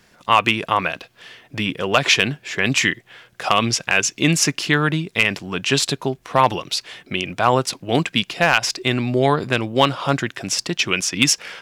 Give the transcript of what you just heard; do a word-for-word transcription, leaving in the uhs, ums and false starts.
Abiy Ahmed. The election, 选举, comes as insecurity and logistical problems mean ballots won't be cast in more than one hundred constituencies